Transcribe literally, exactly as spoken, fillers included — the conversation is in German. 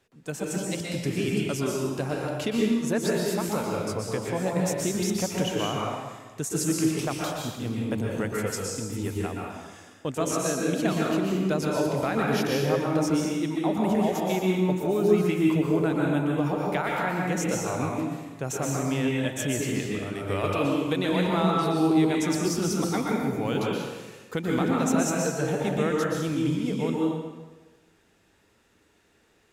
Das hat sich echt gedreht. Also da hat Kim selbst den Vater überzeugt, der vorher extrem skeptisch war, dass das wirklich klappt mit ihrem Bed and Breakfast in Vietnam. Und was äh, Micha und Kim da so auf die Beine gestellt haben, dass sie eben auch nicht aufgeben, obwohl sie wegen Corona im Moment überhaupt gar keine Gäste haben, das haben sie mir erzählt hier in Early Bird. Und wenn ihr euch mal so ihr ganzes Business mal angucken wollt, könnt ihr machen. Das heißt The Happy Bird B and B und